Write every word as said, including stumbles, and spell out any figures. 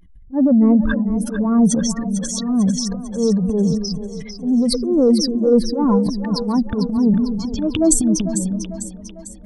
Mother Magpie is the wisest and the slyest of all the birds, and it was always worthwhile, as White was knew, to take lessons of her.